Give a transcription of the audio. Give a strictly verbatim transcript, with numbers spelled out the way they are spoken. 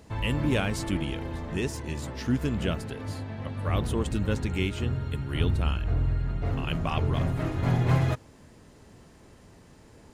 N B I Studios, this is Truth and Justice, a crowdsourced investigation in real time. I'm Bob Ruff.